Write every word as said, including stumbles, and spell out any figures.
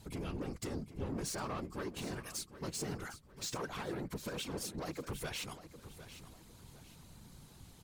Looking on LinkedIn, you'll miss out on great candidates like Sandra. Start hiring professionals like a professional.